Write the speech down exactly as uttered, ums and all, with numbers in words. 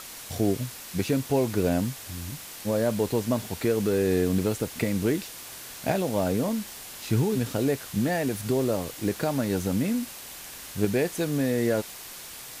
בחור בשם פול גרם, הוא היה באותו זמן חוקר באוניברסיטת קיימברידג', היה לו רעיון שהוא מחלק מאה אלף דולר לכמה יזמים, ובעצם